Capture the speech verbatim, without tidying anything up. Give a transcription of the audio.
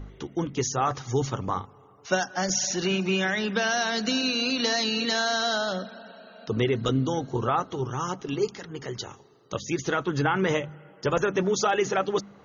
तो उनके साथ वो फरमा, फ़अस्रि बिइबादी लैला, तो मेरे बंदों को रातों रात लेकर निकल जाओ। तफसीर सिरातुल जिनान में है, जब हजरत मूसा अलैहिस्सलातु